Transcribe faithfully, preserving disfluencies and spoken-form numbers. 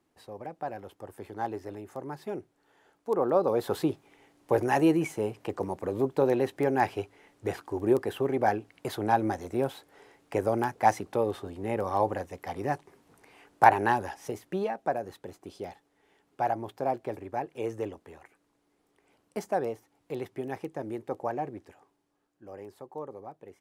Sobra para los profesionales de la información. Puro lodo, eso sí, pues nadie dice que como producto del espionaje descubrió que su rival es un alma de Dios que dona casi todo su dinero a obras de caridad. Para nada, se espía para desprestigiar, para mostrar que el rival es de lo peor. Esta vez, el espionaje también tocó al árbitro. Lorenzo Córdoba, presidente.